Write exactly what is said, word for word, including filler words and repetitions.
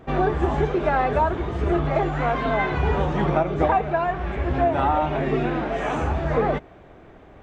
Where's the trippy guy? I gotta get to the dance last night. You had him go? I got him to the dance. Nice.